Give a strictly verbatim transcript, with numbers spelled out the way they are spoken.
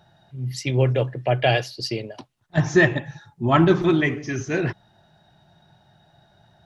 see what Doctor Pata has to say now. That's a wonderful lecture, sir.